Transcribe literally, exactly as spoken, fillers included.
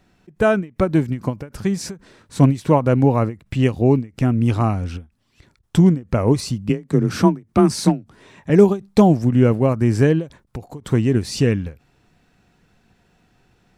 Rita n'est pas devenue cantatrice, son histoire d'amour avec Pierrot n'est qu'un mirage. Tout n'est pas aussi gai que le chant des pinsons. Elle aurait tant voulu avoir des ailes pour côtoyer le ciel.